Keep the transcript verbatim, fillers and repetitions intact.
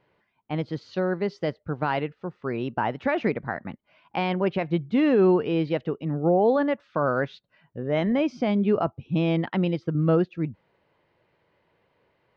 And it's a service that's provided for free by the Treasury Department. And what you have to do is you have to enroll in it first. Then they send you a PIN. I mean, it's the most ridiculous.